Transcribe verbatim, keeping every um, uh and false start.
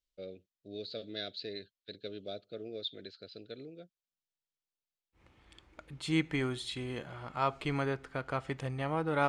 अ, वो सब मैं आपसे फिर कभी बात करूँगा, उसमें डिस्कशन कर लूँगा। जी पीयूष जी, आपकी मदद का काफ़ी धन्यवाद। और